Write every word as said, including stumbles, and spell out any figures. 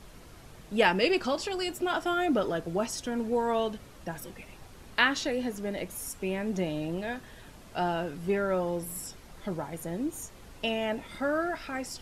yeah, maybe culturally it's not fine, but like Western world, that's okay. Ashe has been expanding uh, Viral's horizons, and her high